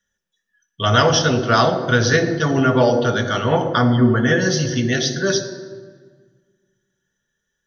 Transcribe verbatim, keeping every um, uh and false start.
La nau central presenta una volta de canó amb llumeneres i finestres.